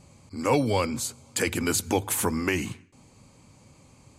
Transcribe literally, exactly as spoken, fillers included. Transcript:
No one's taking this book from me.